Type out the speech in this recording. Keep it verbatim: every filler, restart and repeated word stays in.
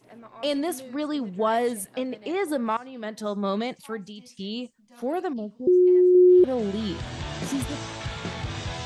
And this really was and is a monumental moment for D T for the Mercury League. This is the